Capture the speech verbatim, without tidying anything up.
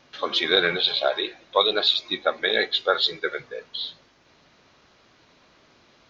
Si es considera necessari, poden assistir també experts independents.